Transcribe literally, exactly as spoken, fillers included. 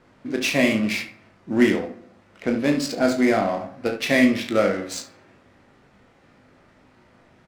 the change real, convinced as we are that changed loaves